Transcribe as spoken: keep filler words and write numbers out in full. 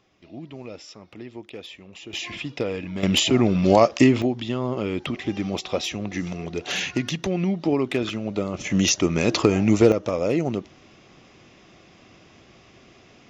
Ou dont la simple évocation se suffit à elle-même, selon moi, et vaut bien euh, toutes les démonstrations du monde. Équipons-nous pour l'occasion d'un fumistomètre, un nouvel appareil, on